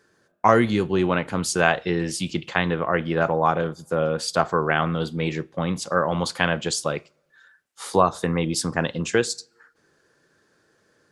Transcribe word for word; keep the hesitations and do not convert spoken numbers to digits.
arguably, when it comes to that, is you could kind of argue that a lot of the stuff around those major points are almost kind of just like fluff and maybe some kind of interest.